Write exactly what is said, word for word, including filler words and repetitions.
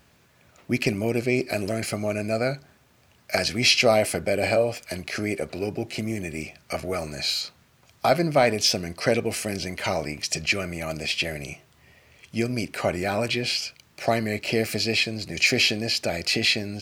We can motivate and learn from one another as we strive for better health and create a global community of wellness. I've invited some incredible friends and colleagues to join me on this journey. You'll meet cardiologists, primary care physicians, nutritionists, dietitians,